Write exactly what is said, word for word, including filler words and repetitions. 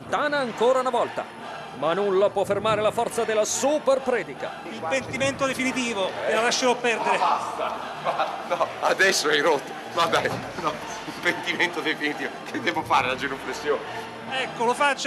Tana ancora una volta, ma nulla può fermare la forza della super predica. Il pentimento definitivo, e la lascerò perdere. No, basta, no, adesso hai rotto. No dai, no, il pentimento definitivo. Che devo fare, la genuflessione? Ecco, lo faccio.